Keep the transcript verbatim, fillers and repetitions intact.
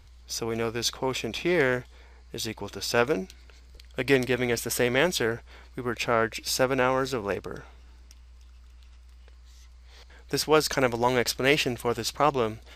So we know this quotient here is equal to seven. Again, giving us the same answer, we were charged seven hours of labor. This was kind of a long explanation for this problem,